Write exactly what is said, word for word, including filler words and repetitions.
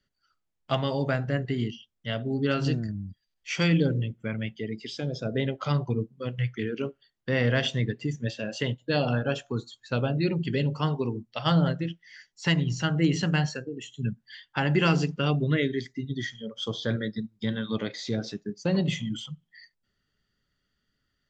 Ama o benden değil. Yani bu birazcık Hmm. şöyle örnek vermek gerekirse mesela benim kan grubum örnek veriyorum. B R H negatif mesela seninki de A R H pozitif. Mesela ben diyorum ki benim kan grubum daha nadir. Sen insan değilsen ben senden üstünüm. Hani birazcık daha buna evrildiğini düşünüyorum sosyal medyanın genel olarak siyasete. Sen ne düşünüyorsun?